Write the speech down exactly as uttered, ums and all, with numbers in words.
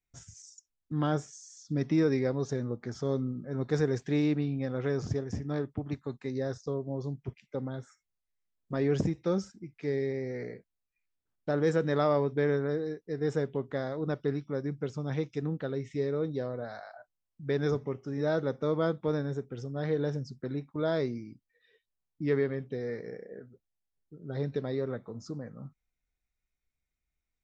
más metido, digamos, en lo que son, en lo que es el streaming, en las redes sociales, sino el público que ya somos un poquito más mayorcitos y que tal vez anhelábamos ver en esa época una película de un personaje que nunca la hicieron y ahora ven esa oportunidad, la toman, ponen ese personaje, le hacen su película y, y obviamente la gente mayor la consume, ¿no?